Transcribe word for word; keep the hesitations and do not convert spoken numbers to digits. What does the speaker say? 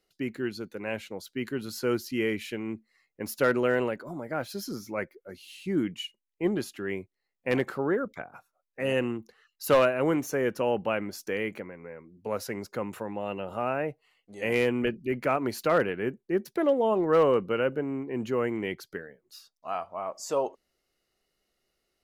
speakers at the National Speakers Association and started learning like, oh my gosh, this is like a huge industry and a career path. And so I wouldn't say it's all by mistake. I mean, man, blessings come from on a high, yeah. and it, it got me started. It, it's been a long road, but I've been enjoying the experience. Wow. Wow. So